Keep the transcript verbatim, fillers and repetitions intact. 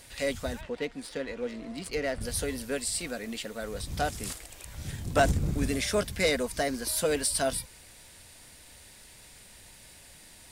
hedge while protecting soil erosion. In these areas, the soil is very severe initially while we are starting, but within a short period of time, the soil starts